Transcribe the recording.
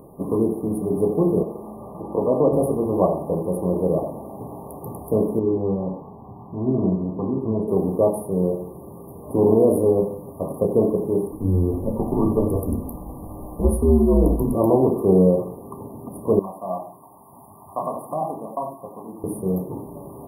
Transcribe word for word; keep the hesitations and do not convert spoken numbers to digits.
în proiectul de execuție, probabil aceasta de dovadă, care aceasta mă zărea. Ceea ce nimeni din poliție nu este obligat să urmeze atâta timp cât este procurorul de justiție. Deci, am avut, spunem așa, capacitatea de a face ca poliție să